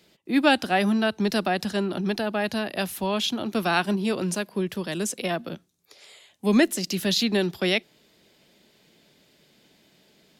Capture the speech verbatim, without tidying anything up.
Über dreihundert Mitarbeiterinnen und Mitarbeiter erforschen und bewahren hier unser kulturelles Erbe. Womit sich die verschiedenen Projekte